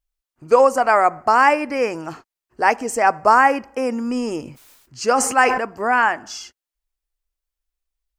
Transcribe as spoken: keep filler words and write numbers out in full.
Those that are abiding, like you say, abide in me, just like the branch